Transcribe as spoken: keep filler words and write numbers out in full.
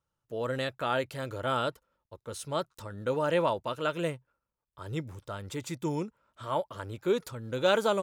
पोरण्या काळख्या घरांत अकस्मात थंड वारें व्हांवपाक लागलें आनी भुतांचें चिंतून हांव आनीकय थंडगार जालों.